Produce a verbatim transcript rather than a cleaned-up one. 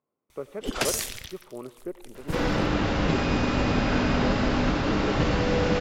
تۄہہِ چھا خبر یہِ فونَس پٮ۪ٹھ اِنٹرنیٹ